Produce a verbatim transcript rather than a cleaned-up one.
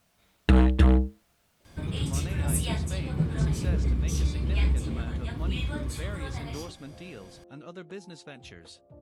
Monet I to Spain is said to make a significant amount of money through various endorsement deals and other business ventures.